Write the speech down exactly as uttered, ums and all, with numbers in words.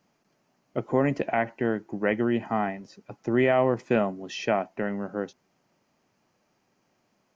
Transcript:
According to actor Gregory Hines, a three-hour film was shot during rehearsals.